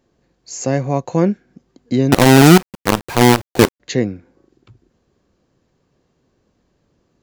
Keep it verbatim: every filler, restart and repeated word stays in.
Sai Hua Kuan, Ian Ong Li and Pang Guek Cheng.